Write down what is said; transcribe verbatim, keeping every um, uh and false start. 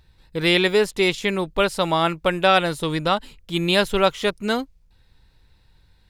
Railway station उप्पर समान भंडारण सुविधां किन्नियां सुरक्खत न?